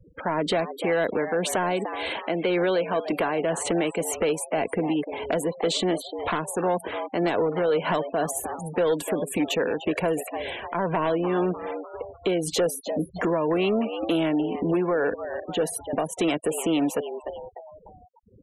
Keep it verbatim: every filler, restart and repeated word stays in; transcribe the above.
project here at Riverside, and they really helped guide us to make a space that could be as efficient as possible, and that would really help us build for the future, because our volume is just growing and we were just busting at the seams.